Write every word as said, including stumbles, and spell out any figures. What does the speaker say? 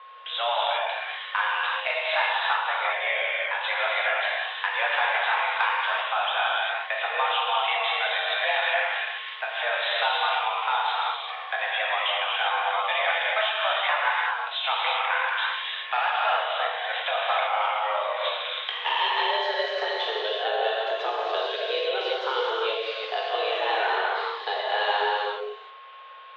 saw it, and it says something in you as you look at it, and you're taking something back to the photo. It's a much more intimate experience that feels so much more personal than if you're watching a film or a video, which of course can have a strong impact. But I still think there's still photograph rules. And there's a this tension with uh, photographers, because you look at time when you uh, pull your hair out, uh, um,